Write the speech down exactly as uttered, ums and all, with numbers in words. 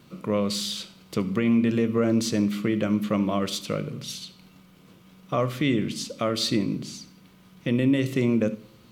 cross to bring deliverance and freedom from our struggles, our fears, our sins, and anything that